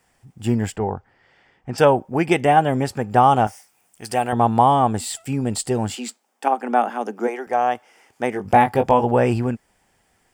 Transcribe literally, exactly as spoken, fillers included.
junior store. And so we get down there, Miss McDonough is down there. My mom is fuming still, and she's talking about how the grader guy made her back up all the way. He wouldn't